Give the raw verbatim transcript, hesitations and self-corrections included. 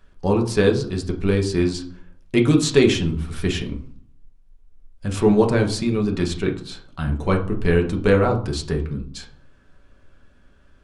All it says is the place is a good station for fishing. And from what I have seen of the district, I am quite prepared to bear out this statement.